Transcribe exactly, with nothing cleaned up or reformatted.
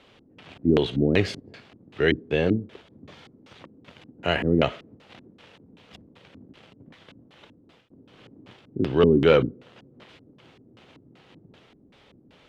Feels moist, very thin. All right, here we go. It's really good.